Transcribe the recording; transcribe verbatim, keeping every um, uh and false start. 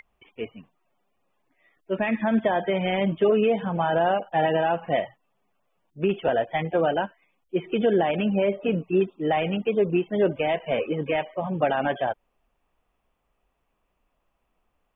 Spacing. तो friends हम चाहते हैं जो ये हमारा पैराग्राफ है बीच वाला सेंटर वाला, इसकी जो लाइनिंग है इसकी बीच लाइनिंग के जो बीच में जो गैप है इस गैप को हम बढ़ाना चाहते हैं।